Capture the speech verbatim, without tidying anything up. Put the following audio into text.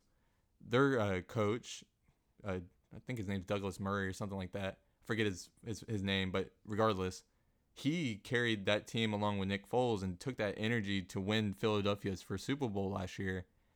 their uh, coach, uh, I think his name's Douglas Murray or something like that. I forget his, his his name, but regardless, he carried that team along with Nick Foles and took that energy to win Philadelphia's first Super Bowl last year.